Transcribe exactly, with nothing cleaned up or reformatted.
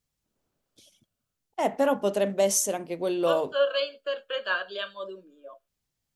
Eh, però potrebbe essere anche quello. Posso reinterpretarli a modo mio.